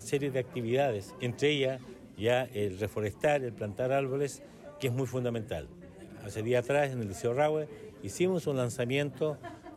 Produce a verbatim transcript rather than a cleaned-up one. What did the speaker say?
Serie de actividades, entre ellas ya el reforestar, el plantar árboles, que es muy fundamental. Hace días atrás en el Liceo Rahue hicimos un lanzamiento